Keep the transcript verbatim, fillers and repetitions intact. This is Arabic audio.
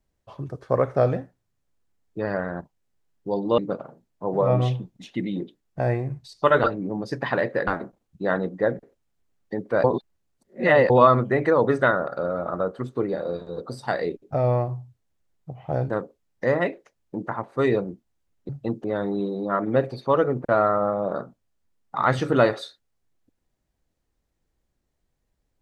انت اتفرجت عليه؟ يا والله بقى هو مش اه. مش كبير. ايوه. بس اتفرج عليه، هم ست حلقات تقريبا يعني بجد. انت يعني هو مبدئيا كده هو بيزد على آه، على ترو ستوري، قصه حقيقيه. اه. طب حلو. انت قاعد، انت حرفيا انت يعني عمال تتفرج، انت عايز تشوف اللي هيحصل.